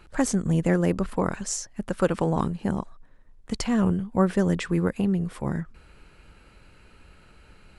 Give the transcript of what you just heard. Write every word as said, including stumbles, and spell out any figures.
Presently there lay before us, at the foot of a long hill, the town or village we were aiming for.